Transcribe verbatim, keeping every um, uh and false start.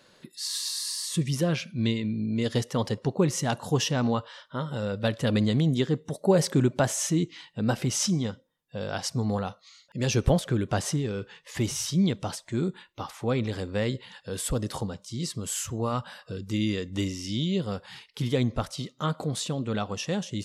Ce visage m'est, m'est resté en tête. Pourquoi il s'est accroché à moi, hein euh, Walter Benjamin dirait, pourquoi est-ce que le passé m'a fait signe euh, à ce moment-là? Eh bien, je pense que le passé euh, fait signe parce que parfois il réveille euh, soit des traumatismes, soit euh, des désirs, qu'il y a une partie inconsciente de la recherche. Et